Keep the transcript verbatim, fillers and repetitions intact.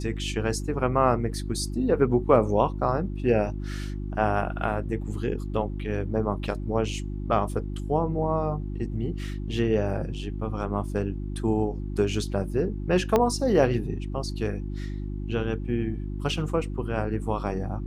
que je suis resté vraiment à Mexico City. Il y avait beaucoup à voir quand même, puis à, à, à découvrir. Donc, euh, même en quatre mois, je, ben, en fait, trois mois et demi, j'ai euh, j'ai pas vraiment fait le tour de juste la ville. Mais je commençais à y arriver. Je pense que j'aurais pu... Prochaine fois, je pourrais aller voir ailleurs.